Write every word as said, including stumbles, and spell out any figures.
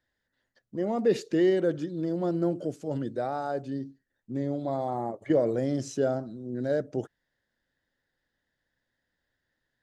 Nenhuma besteira, de, nenhuma não conformidade, nenhuma violência, né? Porque